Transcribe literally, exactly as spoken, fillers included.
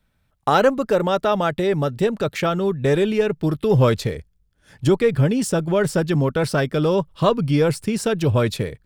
આરંભ કરમાતા માટે મધ્યમ કક્ષાનું ડેરેલિયર પૂરતું હોય છે, જોકે ઘણી સગવડ સજ્જ મોટરસાયકલો હબ ગિયર્સથી સજ્જ હોય છે.